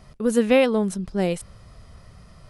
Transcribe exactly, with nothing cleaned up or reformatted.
It was a very lonesome place.